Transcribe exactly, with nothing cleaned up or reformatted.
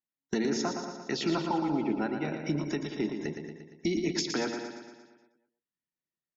Teresa es una joven millonaria, inteligente y experta.